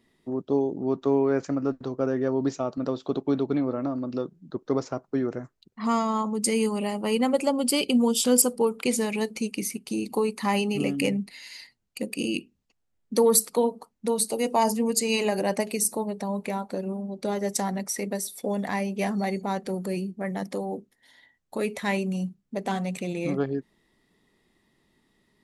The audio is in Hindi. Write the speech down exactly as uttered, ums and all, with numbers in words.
वो तो वो तो ऐसे मतलब धोखा दे गया, वो भी साथ में था, उसको तो कोई दुख नहीं हो रहा ना, मतलब दुख तो बस आपको ही हो रहा है। हाँ मुझे ही हो रहा है वही ना, मतलब मुझे इमोशनल सपोर्ट की जरूरत थी, किसी की कोई था ही नहीं हम्म। लेकिन, क्योंकि दोस्त को, दोस्तों के पास भी मुझे ये लग रहा था किसको बताऊं क्या करूं, वो तो आज अचानक से बस फोन आ ही गया, हमारी बात हो गई, वरना तो कोई था ही नहीं बताने के लिए। वही।